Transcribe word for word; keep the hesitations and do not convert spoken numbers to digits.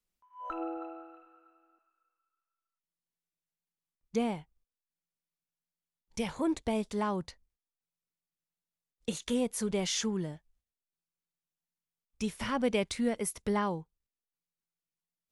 Der. Der Hund bellt laut. Ich gehe zu der Schule. Die Farbe der Tür ist blau.